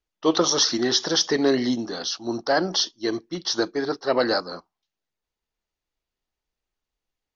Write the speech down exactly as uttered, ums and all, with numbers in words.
Totes les finestres tenen llindes, muntants i ampits de pedra treballada.